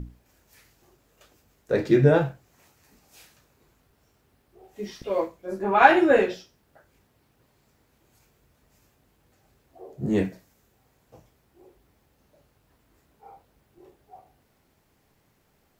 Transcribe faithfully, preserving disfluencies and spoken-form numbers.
Таки да. Ты что, разговариваешь? Нет.